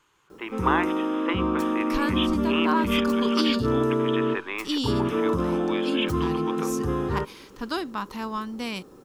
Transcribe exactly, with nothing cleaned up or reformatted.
Tem mais de cem parcerias entre instituições públicas de excelência como a Fiocruz, o Instituto Butantan。はい、例えば台湾で